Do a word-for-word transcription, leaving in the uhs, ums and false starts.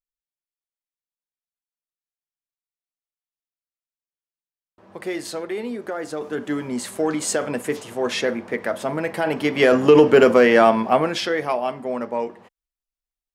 Okay, so to any of you guys out there doing these forty-seven to fifty-four Chevy pickups, I'm going to kind of give you a little bit of a, um, I'm going to show you how I'm going about